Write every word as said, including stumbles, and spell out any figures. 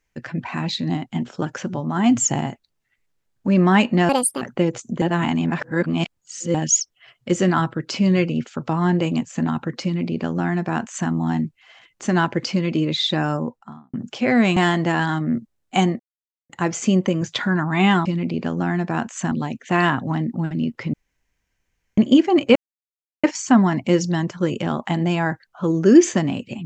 a compassionate and flexible mindset, we might know that that is, is an opportunity for bonding. It's an opportunity to learn about someone. It's an opportunity to show um, caring. And um, and I've seen things turn around. Opportunity to learn about something like that when when you can. And even if if someone is mentally ill and they are hallucinating,